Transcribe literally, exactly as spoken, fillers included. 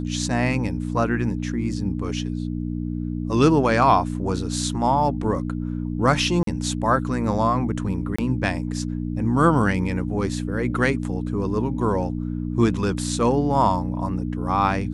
which sang and fluttered in the trees and bushes. A little way off was a small brook, rushing and sparkling along between green banks and murmuring in a voice very grateful to a little girl who had lived so long on the dry,